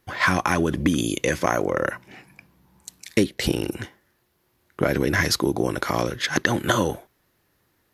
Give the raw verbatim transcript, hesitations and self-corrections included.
how I would be if I were eighteen, graduating high school, going to college. I don't know.